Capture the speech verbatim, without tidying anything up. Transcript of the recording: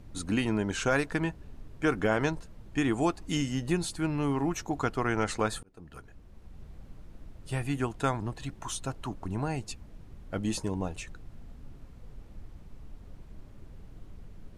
с глиняными шариками, пергамент, перевод и единственную ручку, которая нашлась в этом доме. «Я видел там внутри пустоту, понимаете?» — объяснил мальчик.